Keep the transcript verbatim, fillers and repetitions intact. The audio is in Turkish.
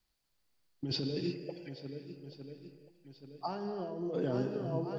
Mesela mesela mesela mesela aynı Allah yani